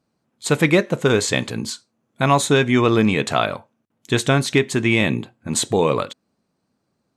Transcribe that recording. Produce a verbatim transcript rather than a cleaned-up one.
So forget the first sentence, and I'll serve you a linear tale. Just don't skip to the end and spoil it.